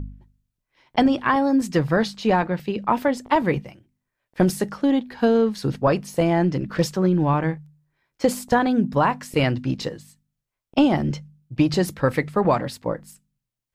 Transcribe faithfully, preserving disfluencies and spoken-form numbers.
And the island's diverse geography offers everything, from secluded coves with white sand and crystalline water to stunning black sand beaches, and beaches perfect for water sports.